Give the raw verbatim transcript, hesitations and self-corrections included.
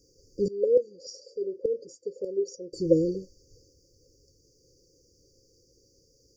Il loge chez le comte Stefano Santival.